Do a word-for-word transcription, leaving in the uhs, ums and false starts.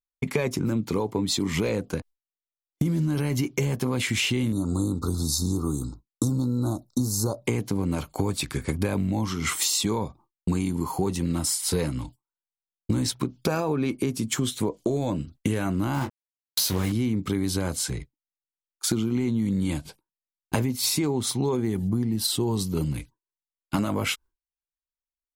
увлекательным тропам сюжета. Именно ради этого ощущения мы импровизируем. Именно из-за этого наркотика, когда можешь все, мы и выходим на сцену. Но испытал ли эти чувства он и она в своей импровизации? К сожалению, нет. А ведь все условия были созданы. Она вошла